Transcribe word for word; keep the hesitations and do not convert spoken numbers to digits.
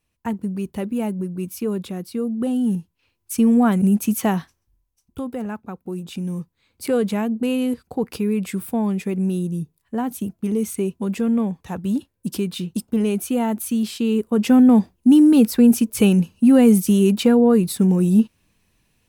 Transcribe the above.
agbègbè tàbí agbègbè tí ọjà tí ó gbẹ̀yìn ti ń wà ní títà. Tó bẹ́ẹ̀ lápapọ̀ ìjìnnà tí ọjà gbé kò kéré ju four hundred máìlì láti ìpilẹ̀ṣẹ̀ ọjọ́ náà tàbí ìkejì. Ìpìlẹ̀ tí a ti ṣe ọjọ́ náà ní May twenty ten U S D A jẹ́wọ́ ìtumọ̀ yìí.